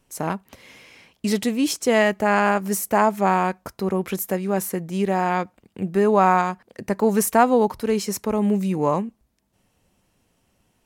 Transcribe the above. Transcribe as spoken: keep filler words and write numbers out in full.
I rzeczywiście ta wystawa, którą przedstawiła Sedira, była taką wystawą, o której się sporo mówiło.